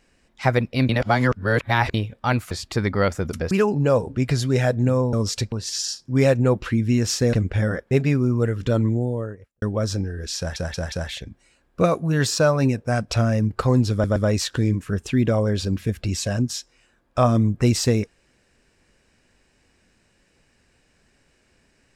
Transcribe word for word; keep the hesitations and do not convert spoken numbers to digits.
have an impact on your very happy unfocused to the growth of the business? We don't know because we had no sales to, we had no previous sale to compare it. Maybe we would have done more if there wasn't a recession. But we were selling at that time cones of ice cream for three dollars and fifty cents. Um, they say